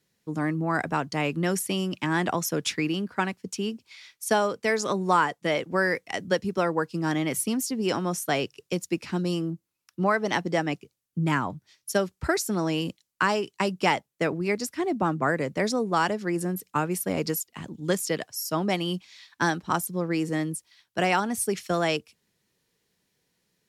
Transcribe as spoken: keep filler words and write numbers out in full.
learn more about diagnosing and also treating chronic fatigue. So there's a lot that we're that people are working on, and it seems to be almost like it's becoming more of an epidemic now. So personally, I I get that we are just kind of bombarded. There's a lot of reasons. Obviously, I just listed so many um, possible reasons, but I honestly feel like